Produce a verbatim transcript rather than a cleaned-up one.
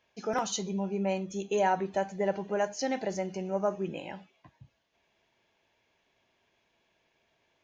Si conosce di movimenti e habitat della popolazione presente in Nuova Guinea.